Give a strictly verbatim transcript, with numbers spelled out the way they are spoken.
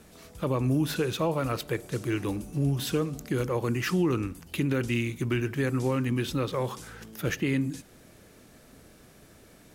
Aber Muße ist auch ein Aspekt der Bildung. Muße gehört auch in die Schulen. Kinder, die gebildet werden wollen, die müssen das auch verstehen.